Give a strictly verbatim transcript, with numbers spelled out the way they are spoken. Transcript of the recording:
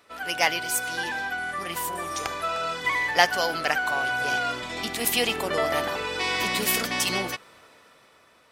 regali respiro, un rifugio. La tua ombra accoglie, i tuoi fiori colorano, i tuoi frutti nutrono.